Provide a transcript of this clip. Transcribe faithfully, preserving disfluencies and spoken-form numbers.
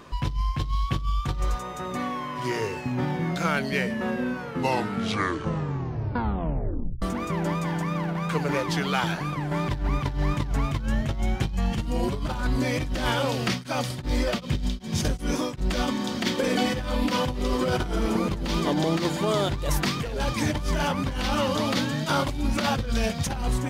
Yeah, Kanye, Bonjour. Coming at you live. You wanna lock me down, cuff me up, set me hooked up, baby, I'm on the run. I'm on the run, that's the and I can't stop now. I'm driving at top speed.